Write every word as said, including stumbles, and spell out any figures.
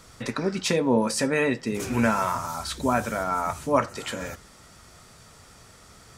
Come dicevo, se avete una squadra forte, cioè